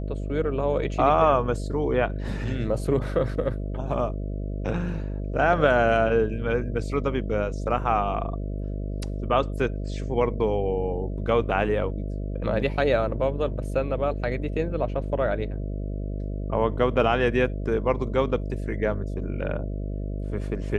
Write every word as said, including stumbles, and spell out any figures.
التصوير اللي هو اتش دي اه مسروق يعني. امم مسروق. اه لا ما المسروق ده بيبقى الصراحة بتبقى عاوز تشوفه برضه بجودة عالية أوي كده، ما دي فاهمني؟ حقيقة، انا بفضل بستنى بقى الحاجات دي تنزل عشان اتفرج عليها. هو الجودة العالية ديت برضه الجودة بتفرق جامد في ال في في الفيلم.